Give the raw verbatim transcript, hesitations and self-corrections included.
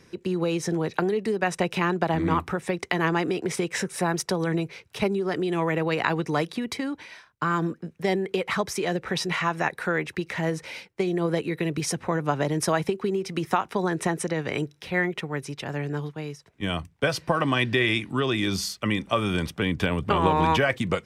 be ways in which I'm going to do the best I can, but I'm mm-hmm. not perfect and I might make mistakes because I'm still learning. Can you let me know right away? I would like you to. Um, then it helps the other person have that courage because they know that you're going to be supportive of it. And so I think we need to be thoughtful and sensitive and caring towards each other in those ways. Yeah. Best part of my day really is, I mean, other than spending time with my Aww. lovely Jackie, but